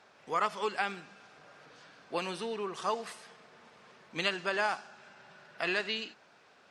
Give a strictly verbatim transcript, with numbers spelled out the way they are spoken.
ورفع الأمن ونزول الخوف من البلاء الذي